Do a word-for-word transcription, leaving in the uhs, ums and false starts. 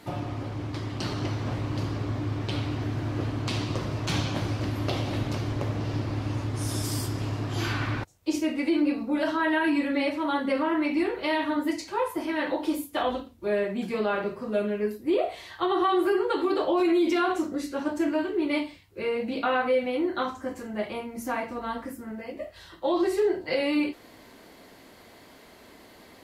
İşte dediğim gibi burada hala yürümeye falan devam ediyorum. Eğer Hamza çıkarsa hemen o kesiti alıp e, videolarda kullanırız diye. Ama Hamza'nın da burada oynayacağı tutmuştu. Hatırladım, yine e, bir A V M'nin alt katında, en müsait olan kısmındaydı. Oğluşun e,